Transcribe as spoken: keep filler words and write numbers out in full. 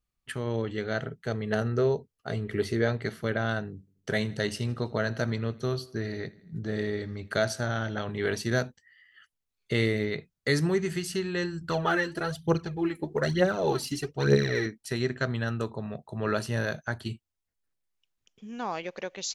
mucho llegar caminando, a inclusive aunque fueran treinta y cinco, cuarenta minutos de, de mi casa a la universidad. Eh, ¿es muy difícil el tomar el transporte público por allá o si se puede seguir caminando como, como lo hacía aquí? No, yo creo que